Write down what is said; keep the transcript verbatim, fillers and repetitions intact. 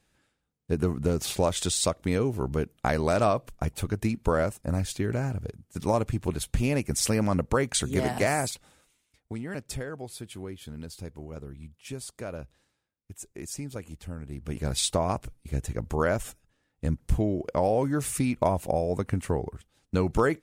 The, the slush just sucked me over, but I let up, I took a deep breath, and I steered out of it. A lot of people just panic and slam on the brakes or yes. give it gas. When you're in a terrible situation in this type of weather, you just got to, it's it seems like eternity, but you got to stop, you got to take a breath, and pull all your feet off all the controllers. No brake,